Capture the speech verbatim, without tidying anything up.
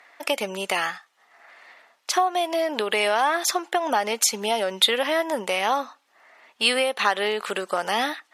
하게 됩니다. 처음에는 노래와 손뼉만을 치며 연주를 하였는데요. 이후에 발을 구르거나